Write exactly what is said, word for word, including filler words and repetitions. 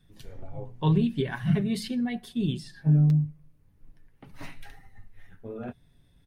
Olivia, have you seen my keys? Hello. Well, that